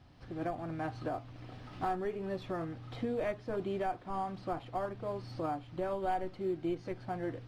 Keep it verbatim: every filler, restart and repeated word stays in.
because I don't want to mess it up. I'm reading this from two X O D dot com slash articles slash Dell Latitude D six hundred